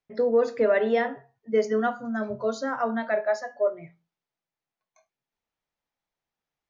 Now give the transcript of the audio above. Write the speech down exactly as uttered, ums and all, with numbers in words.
tubos que varían desde una funda mucosa a una carcasa córnea.